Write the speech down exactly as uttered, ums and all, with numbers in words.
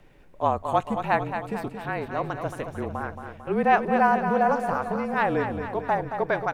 คอร์สที่แพงที่สุดให้แล้วมันจะเสร็จเร็วมากเวลาเวลาเวลารักษาเขาง่ายๆเลยก็แปรงก็แปรงฟัน